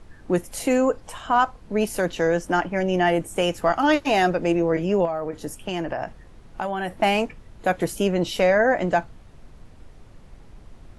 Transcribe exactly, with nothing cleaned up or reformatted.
with two top researchers, not here in the United States where I am, but maybe where you are, which is Canada. I want to thank Doctor Stephen Scherer and Doctor